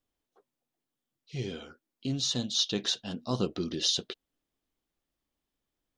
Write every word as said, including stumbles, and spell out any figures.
Here, incense sticks and other Buddhist supplies